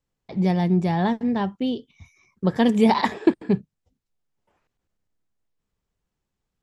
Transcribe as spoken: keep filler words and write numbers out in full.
jalan-jalan tapi bekerja.